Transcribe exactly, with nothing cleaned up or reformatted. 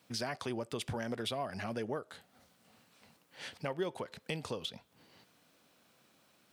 exactly what those parameters are and how they work. Now, real quick, in closing,